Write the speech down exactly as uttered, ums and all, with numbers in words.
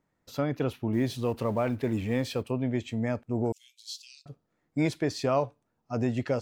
entre as polícias, ao trabalho de inteligência, a todo investimento do governo do Estado, em especial a dedicação